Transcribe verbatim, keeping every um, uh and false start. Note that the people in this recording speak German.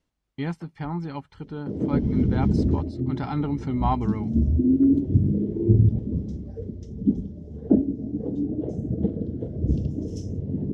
Erste Fernsehauftritte folgten in Werbespots, unter anderem für Marlboro.